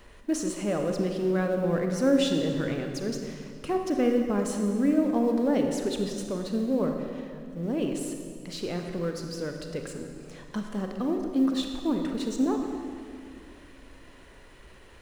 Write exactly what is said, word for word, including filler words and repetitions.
Missus Hale was making rather more exertion in her answers, captivated by some real old lace which Missus Thornton wore. Lace, as she afterwards observed to Dixon, of that old English point which is not